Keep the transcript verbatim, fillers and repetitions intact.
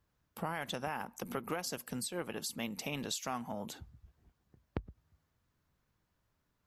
Prior to that, the Progressive Conservatives maintained a stronghold.